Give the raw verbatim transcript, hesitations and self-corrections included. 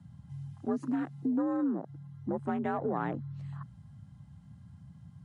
was not normal. We'll find out why.